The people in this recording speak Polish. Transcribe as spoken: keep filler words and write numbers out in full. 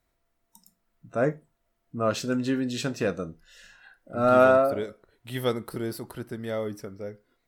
Tak? No, siedem dziewięćdziesiąt jeden. Given, który, Given, który jest ukrytym ja ojcem, tak?